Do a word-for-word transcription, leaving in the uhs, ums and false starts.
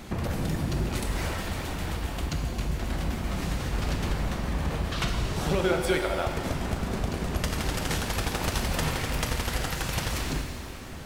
この上は強いからな。